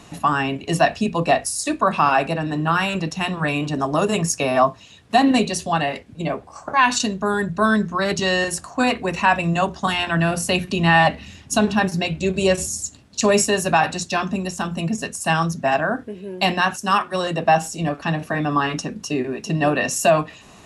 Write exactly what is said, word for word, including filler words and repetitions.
find is that people get super high, get in the nine to ten range in the loathing scale. Then they just want to, you know, crash and burn, burn bridges, quit with having no plan or no safety net, sometimes make dubious choices about just jumping to something because it sounds better. Mm-hmm. And that's not really the best, you know, kind of frame of mind to, to, to notice. So